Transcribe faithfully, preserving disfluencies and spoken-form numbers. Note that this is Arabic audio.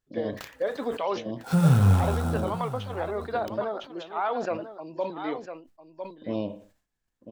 يا ريت كنت عشب. عارف انت طالما البشر بيعملوا كده فانا مش عاوز انضم ليهم.